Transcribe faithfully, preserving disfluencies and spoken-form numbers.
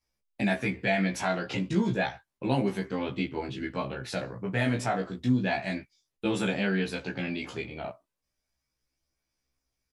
And I think Bam and Tyler can do that, along with Victor Oladipo and Jimmy Butler, et cetera. But Bam and Tyler could do that. And those are the areas that they're going to need cleaning up.